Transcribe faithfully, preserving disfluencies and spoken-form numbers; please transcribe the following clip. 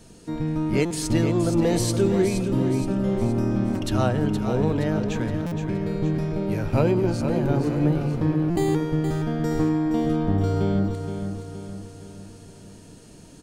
It's still a mystery, tired, worn out trail. Your home is now with me.